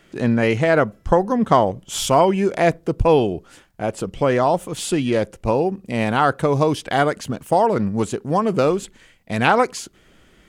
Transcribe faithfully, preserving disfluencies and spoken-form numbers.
And they had a program called Saw You at the Pole. That's a play off of See You at the Pole. And our co-host Alex McFarland was at one of those. And Alex,